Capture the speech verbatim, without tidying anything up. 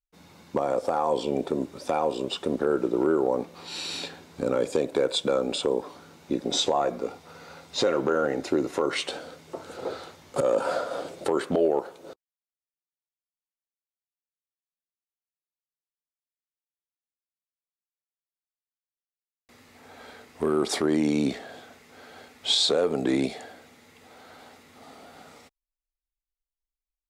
by a thousand com thousands compared to the rear one, and I think that's done. So you can slide the center bearing through the first uh, first bore. We're three seventy.